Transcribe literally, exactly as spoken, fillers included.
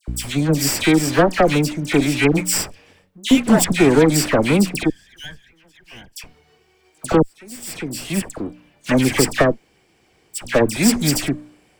vinham de seres altamente inteligentes que considerou inicialmente que o conceito científico manifestado ao desmistificar